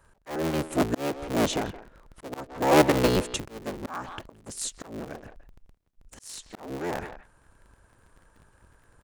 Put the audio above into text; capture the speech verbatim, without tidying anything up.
only for their pleasure, for what they believe to be the right of the stronger. The stronger.